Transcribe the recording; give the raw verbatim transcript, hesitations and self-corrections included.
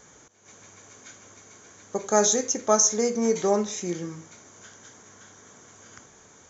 покажите последний дон фильм